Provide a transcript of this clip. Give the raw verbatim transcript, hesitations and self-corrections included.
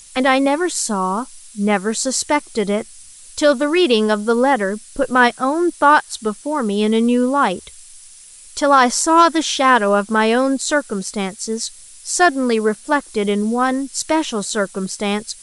and I never saw, never suspected it, till the reading of the letter put my own thoughts before me in a new light, till I saw the shadow of my own circumstances suddenly reflected in one special circumstance